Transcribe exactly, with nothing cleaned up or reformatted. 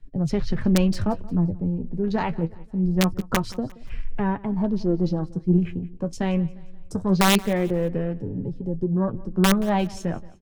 En dan zeggen ze gemeenschap, maar dat bedoelen ze eigenlijk van dezelfde kasten. Uh, en hebben ze dezelfde religie. Dat zijn toch wel zeker de, de, de, weet je, de, de, de belangrijkste